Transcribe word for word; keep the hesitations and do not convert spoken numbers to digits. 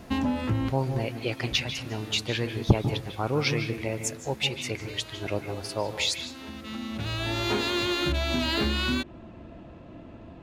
Полное и окончательное уничтожение ядерного оружия является общей целью международного сообщества.